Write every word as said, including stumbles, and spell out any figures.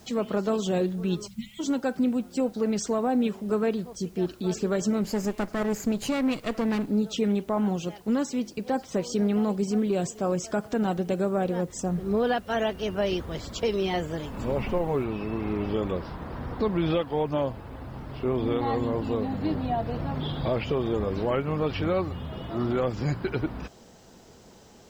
продолжают бить. Нужно как-нибудь теплыми словами их уговорить теперь. Если возьмемся за топоры с мечами, это нам ничем не поможет. У нас ведь и так совсем немного земли осталось. Как-то надо договариваться. Ну а что может сделать? Это беззаконно. Все сделано. А что сделать? Войну начинать?